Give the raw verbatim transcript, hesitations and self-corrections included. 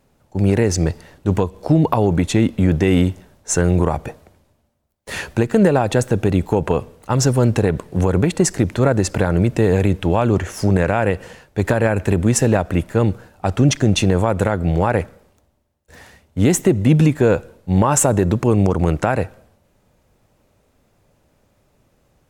cu mirezme, după cum au obicei iudeii să îngroape. Plecând de la această pericopă, am să vă întreb, vorbește Scriptura despre anumite ritualuri funerare pe care ar trebui să le aplicăm atunci când cineva drag moare? Este biblică masa de după înmormântare?